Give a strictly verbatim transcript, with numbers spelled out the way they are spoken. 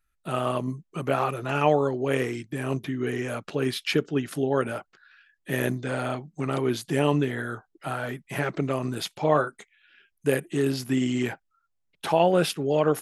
um, about an hour away down to a, a place, Chipley, Florida. And uh, when I was down there, I happened on this park that is the tallest waterfall